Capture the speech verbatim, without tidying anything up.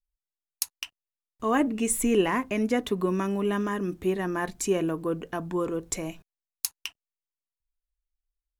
Owadgi Sila en jatugo mang'ula mar mpira mar tielo god aboro tee.